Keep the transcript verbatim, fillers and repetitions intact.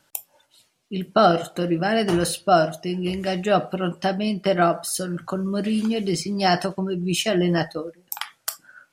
Il Porto, rivale dello Sporting, ingaggiò prontamente Robson, con Mourinho designato come vice allenatore.